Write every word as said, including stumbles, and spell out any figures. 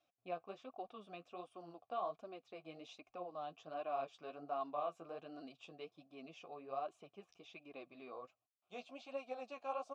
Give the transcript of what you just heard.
Yaklaşık otuz metre uzunlukta, altı metre genişlikte olan çınar ağaçlarından bazılarının içindeki geniş oyuğa sekiz kişi girebiliyor. Geçmiş ile gelecek arasında